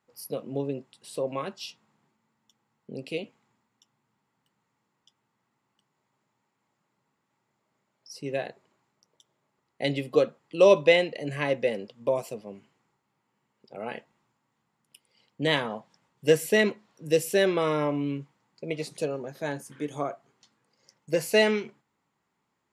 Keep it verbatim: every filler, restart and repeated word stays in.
it's not moving so much. Okay, see that? And you've got low bend and high bend, both of them. All right. Now the same, the same. Um, let me just turn on my fan. It's a bit hot. The same